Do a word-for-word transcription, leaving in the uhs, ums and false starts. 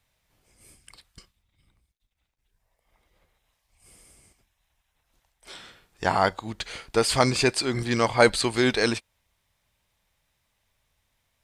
Ja, gut, das fand ich jetzt irgendwie noch halb so wild, ehrlich.